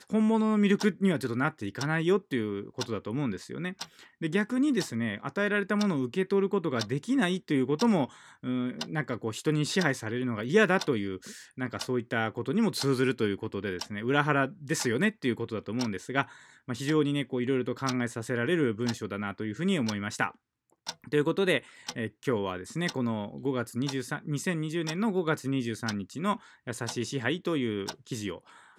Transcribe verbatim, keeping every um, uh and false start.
本物の魅力にはちょっとなっていかないよっていうことだと思うんですよね。で逆にですね、与えられたものを受け取ることができないということも、うん、なんかこう人に支配されるのが嫌だという、なんかそういったことにも通ずるということでですね、裏腹ですよねっていうことだと思うんですが、まあ、非常にねこういろいろと考えさせられる文章だなというふうに思いました。ということで、え今日はですねこのごがつにじゅうさんにせんにじゅうねんのごがつにじゅうさんにちの優しい支配という記事を